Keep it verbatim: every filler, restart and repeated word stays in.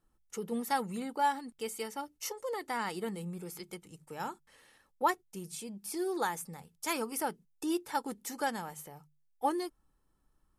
조동사 will과 함께 쓰여서 충분하다 이런 의미로 쓸 때도 있고요. What did you do last night? 자, 여기서 did 하고 do가 나왔어요. 어느